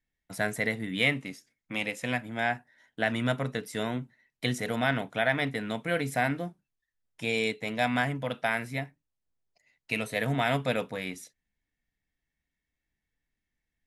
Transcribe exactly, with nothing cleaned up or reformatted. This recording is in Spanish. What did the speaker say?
O sean seres vivientes, merecen la misma, la misma protección que el ser humano, claramente no priorizando que tenga más importancia que los seres humanos, pero pues